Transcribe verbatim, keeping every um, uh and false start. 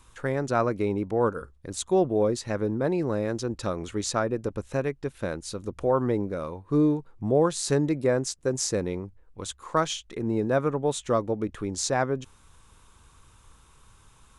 trans-Allegheny border, and schoolboys have in many lands and tongues recited the pathetic defense of the poor Mingo who, more sinned against than sinning, was crushed in the inevitable struggle between savage